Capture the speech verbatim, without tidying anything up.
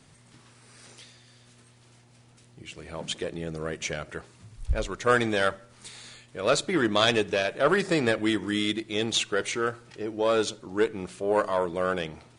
Usually helps getting you in the right chapter. As we're turning there, you know, let's be reminded that everything that we read in Scripture, it was written for our learning.